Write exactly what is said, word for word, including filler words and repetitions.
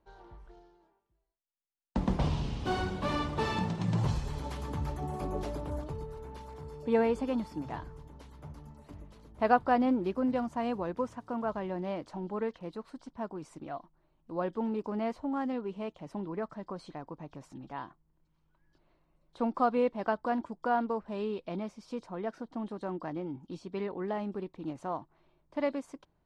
브이오에이 세계뉴스입니다. 백악관은 미군 병사의 월북 사건과 관련해 정보를 계속 수집하고 있으며 월북 미군의 송환을 위해 계속 노력할 것이라고 밝혔습니다. 존 커비 백악관 국가안보회의 엔에스씨 전략소통조정관은 이십일 온라인 브리핑에서 트래비스